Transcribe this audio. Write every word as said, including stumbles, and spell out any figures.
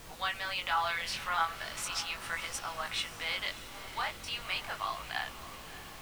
one million dollars from C T U for his election bid. What do you make of all of that?